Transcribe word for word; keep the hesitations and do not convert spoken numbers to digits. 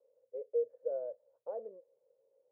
It, it's uh, I'm in.